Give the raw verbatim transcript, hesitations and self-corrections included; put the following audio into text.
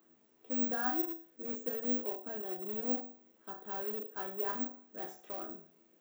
Kayden recently opened a new Hati Ayam restaurant.